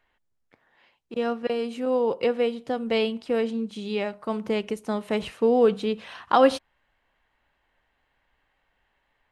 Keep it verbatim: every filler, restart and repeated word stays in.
E eu vejo, eu vejo também que hoje em dia, como tem a questão do fast food, a